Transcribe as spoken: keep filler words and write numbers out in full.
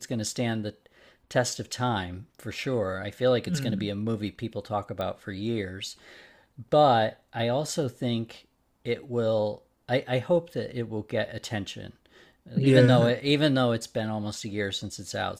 it's going to stand the test of time for sure. I feel like it's mm. going to be a movie people talk about for years. But I also think it will, I, I hope that it will get attention. Even yeah. though it, even though it's been almost a year since it's out.